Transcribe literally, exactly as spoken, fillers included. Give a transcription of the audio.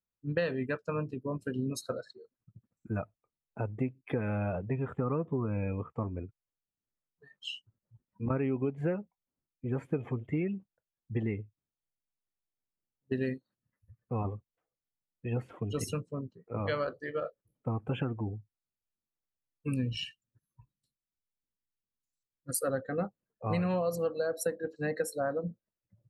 مبابي جاب تمن تجوان في النسخة الأخيرة. لا. هديك آه، هديك اختيارات و- واختار منها. ماشي. ماريو جوتزا، جاستن فونتين، بيليه. بيليه. غلط. جاست فونتين. جاستن فونتي جاب اه قد إيه بقى؟ تلتاشر جول. ماشي. أسألك أنا. مين اه هو أصغر لاعب سجل في نهائي كأس العالم؟